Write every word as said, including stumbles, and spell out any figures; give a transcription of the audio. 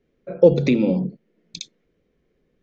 óptimo